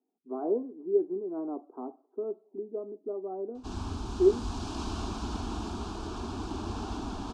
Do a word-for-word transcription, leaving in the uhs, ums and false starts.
weil wir sind in einer Pass-First-Liga mittlerweile und